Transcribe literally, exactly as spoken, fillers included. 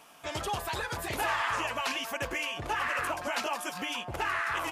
On the jaw, I levitate. Yeah, I'm Lee for the beat. I'm gonna top rap dogs with me.